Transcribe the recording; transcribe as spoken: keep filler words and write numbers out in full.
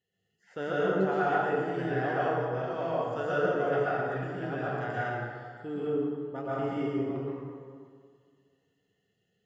เซิร์ฟลูกค้าเต็มที่แล้ว แล้วก็เซิร์ฟบริษัทเต็มที่แล้วเหมือนกัน คือบางทีมัน